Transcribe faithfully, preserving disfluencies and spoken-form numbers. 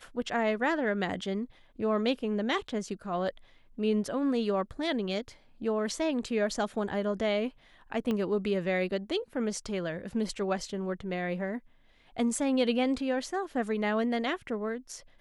which I rather imagine your making the match, as you call it, means only you're planning it, you're saying to yourself one idle day, I think it would be a very good thing for Miss Taylor if Mister Weston were to marry her, and saying it again to yourself every now and then afterwards,